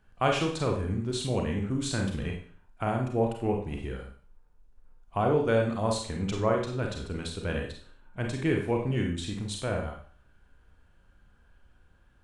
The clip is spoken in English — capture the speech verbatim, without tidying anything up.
I shall tell him this morning who sent me, and what brought me here. I will then ask him to write a letter to Mister Bennet, and to give what news he can spare.